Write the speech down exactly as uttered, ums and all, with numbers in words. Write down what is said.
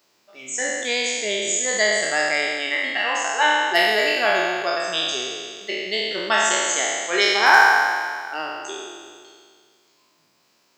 Oke, space dan sebagainya. Nanti taruh salah, lagi-lagi kalau ada buku atas meja, kita kemas siap-siap. Boleh paham? Oke.